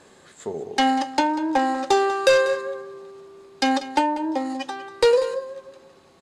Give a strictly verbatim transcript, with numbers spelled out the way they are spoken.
four.